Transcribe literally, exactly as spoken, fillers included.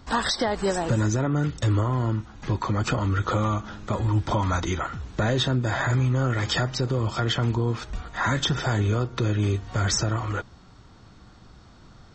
پخش کردی. به نظر من امام با کمک آمریکا و اروپا آمد ایران، بعدش هم به همینا رکب زد و آخرش هم گفت هرچه فریاد دارید بر سر آمریکا.